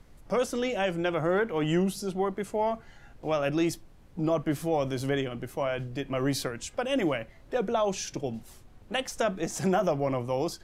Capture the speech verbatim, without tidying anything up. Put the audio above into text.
Personally, I've never heard or used this word before. Well, at least not before this video and before I did my research. But anyway, der Blaustrumpf. Next up is another one of those.